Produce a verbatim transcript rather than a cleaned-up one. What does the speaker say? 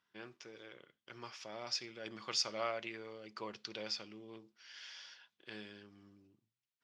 Gente, es más fácil, hay mejor salario, hay cobertura de salud. em,